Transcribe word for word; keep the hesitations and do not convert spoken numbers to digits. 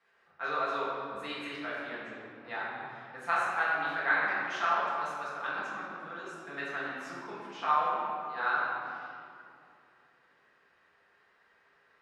Also also, sehe sehe ich bei vielen so, ja. Jetzt hast du grad in die Vergangenheit geschaut, was was du anders machen würdest. Wenn wir jetzt mal in die Zukunft schauen, ja